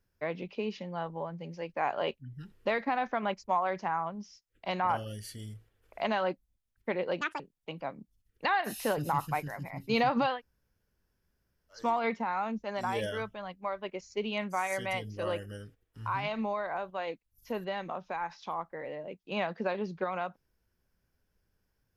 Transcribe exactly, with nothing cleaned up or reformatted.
education level and things like that. Like Mm-hmm. they're kind of from like smaller towns and not, Oh, I see. and I like credit like I think I'm not to like knock my grandparents, you know, but like smaller towns. And then I grew Yeah, up in like more of like a city city environment, so like environment. I Mm-hmm. am more of like to them a fast talker. They're like, you know, because I just grown up